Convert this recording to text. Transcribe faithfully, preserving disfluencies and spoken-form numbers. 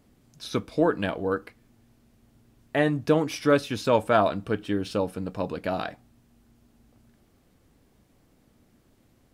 support network, and don't stress yourself out and put yourself in the public eye.